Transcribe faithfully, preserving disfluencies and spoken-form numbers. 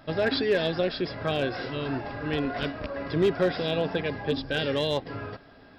I was actually, yeah, I was actually surprised. Um, I mean, I, to me personally, I don't think I pitched bad at all.